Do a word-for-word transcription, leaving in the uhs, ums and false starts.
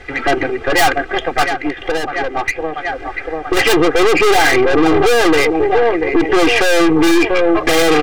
territoriale, per questo parlo di esproprio nostro, nel senso che l'operaio non vuole i tuoi soldi per